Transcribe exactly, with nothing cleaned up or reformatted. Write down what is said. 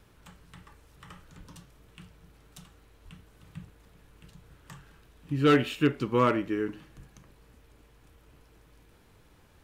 He's already stripped the body, dude.